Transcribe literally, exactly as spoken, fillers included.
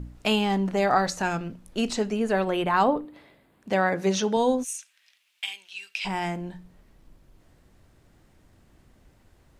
And there are some, each of these are laid out. There are visuals, and you can